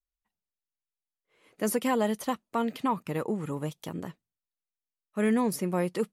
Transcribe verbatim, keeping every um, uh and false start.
Den så kallade trappan knakade oroväckande. Har du någonsin varit uppe